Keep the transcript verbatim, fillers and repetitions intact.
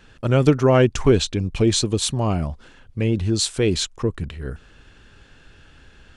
Another dry twist in place of a smile made his face crooked here.